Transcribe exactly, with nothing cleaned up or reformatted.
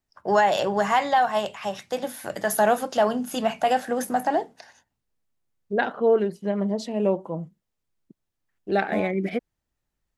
و- وهل لو هي- هيختلف تصرفك لو انتي محتاجة فلوس مثلا؟ لا خالص، ده ملهاش علاقة. لا يعني بحس